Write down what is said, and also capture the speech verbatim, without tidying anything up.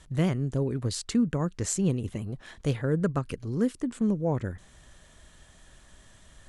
Then, though it was too dark to see anything, they heard the bucket lifted from the water.